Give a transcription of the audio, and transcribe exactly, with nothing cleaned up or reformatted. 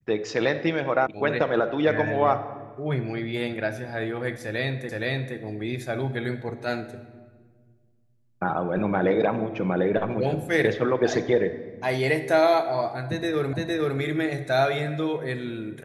De excelente y mejorando. Hombre, Cuéntame la tuya, ¿cómo eh, va? uy, muy bien, gracias a Dios, excelente, excelente, con vida y salud, que es lo importante. Ah, bueno, me alegra mucho, me alegra mucho. Eso es Jonfer, lo que se a- quiere. ayer estaba, a- antes de dormir, antes de dormirme, estaba viendo el